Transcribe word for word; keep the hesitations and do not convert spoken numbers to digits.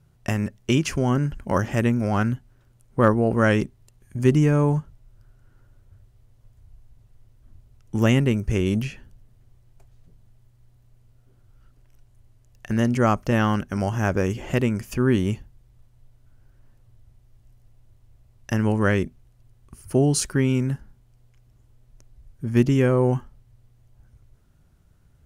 an H one or heading one where we'll write video landing page, and then drop down and we'll have a heading three, and we'll write full screen video